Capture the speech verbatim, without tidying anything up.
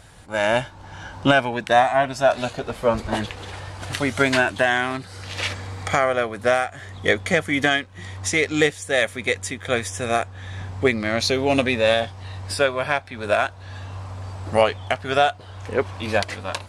there, level with that. How does that look at the front then? If we bring that down, parallel with that, you know, careful you don't see it lifts there if we get too close to that wing mirror, so we want to be there. So we're happy with that. Right, happy with that? Yep. He's happy with that.